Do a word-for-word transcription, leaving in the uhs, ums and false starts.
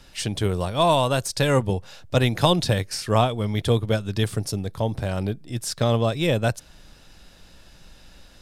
to it, like, oh, that's terrible. But in context, right, when we talk about the difference in the compound, it, it's kind of like, yeah, that's